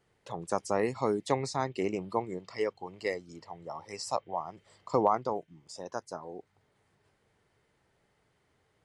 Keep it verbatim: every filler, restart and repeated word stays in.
同侄仔去中山紀念公園體育館嘅兒童遊戲室玩，佢玩到唔捨得走